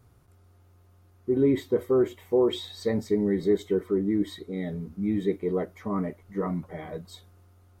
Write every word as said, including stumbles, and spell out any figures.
Released the first force-sensing resistor for use in music electronic drum pads.